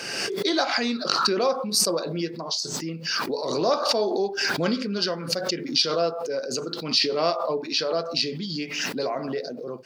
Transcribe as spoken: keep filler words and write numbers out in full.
إلى حين اختراق مستوى ال مية واثناشر ستين وإغلاق فوقه. وهنيك بنرجع بنفكر بإشارات إذا بدكم شراء أو بإشارات إيجابية للعملة الأوروبية.